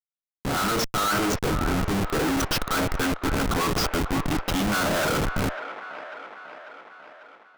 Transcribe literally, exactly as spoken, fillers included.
Eines Tages wird ein virtuelles Streitfeld für den Volksrepublik China eröffnet.